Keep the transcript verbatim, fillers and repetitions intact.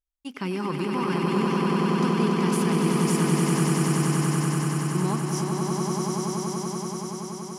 týka jeho vyvolených, dotýka sa jeho samého. Moc